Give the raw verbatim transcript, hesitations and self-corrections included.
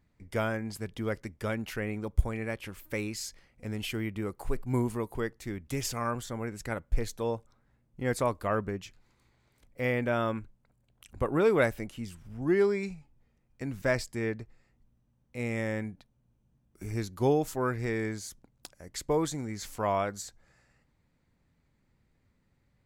guns that do like the gun training. They'll point it at your face and then show you do a quick move real quick to disarm somebody that's got a pistol. You know, it's all garbage. And, um, but really what I think he's really invested, and his goal for his exposing these frauds